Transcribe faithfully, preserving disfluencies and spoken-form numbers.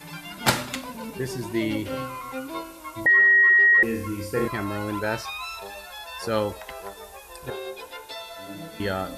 This is the is the Steadicam Merlin vest. So the uh,